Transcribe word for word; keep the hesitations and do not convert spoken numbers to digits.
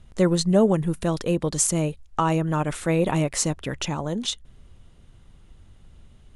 There was no one who felt able to say, "I am not afraid, I accept your challenge."